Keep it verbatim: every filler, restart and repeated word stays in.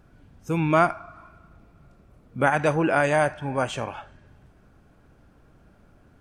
ثم بعده الآيات مباشرة.